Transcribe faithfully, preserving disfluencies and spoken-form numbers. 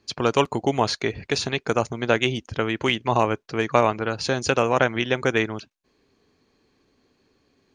See pole tolku kummaski, kes on ikka tahtnud midagi ehitada või puid maha võtta või kaevandada, see on seda varem või hiljem ka teinud.